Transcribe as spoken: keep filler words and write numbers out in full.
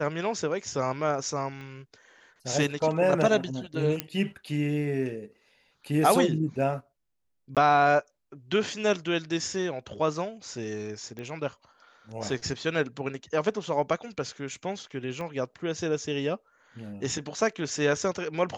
Inter Milan, c'est vrai que c'est un, ma- c'est un- Ça c'est reste une quand équipe qu'on n'a même pas un- l'habitude une de. équipe qui est, qui est Ah oui, solide, hein. bah deux finales de L D C en trois ans, c'est c'est légendaire. C'est Ouais. exceptionnel pour une équipe. Et en fait, on s'en rend pas compte parce que je pense que les gens regardent plus assez la Serie A. Et Ouais. c'est pour ça que c'est assez intéressant. Moi, le